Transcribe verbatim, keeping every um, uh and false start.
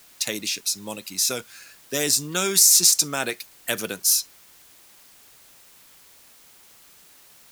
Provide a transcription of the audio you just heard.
dictatorships and monarchies. So there's no systematic evidence